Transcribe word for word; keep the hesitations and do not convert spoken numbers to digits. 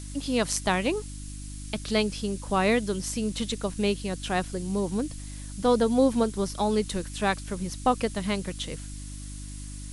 Thinking of starting? At length he inquired, on seeing Chichikov making a trifling movement, though the movement was only to extract from his pocket a handkerchief.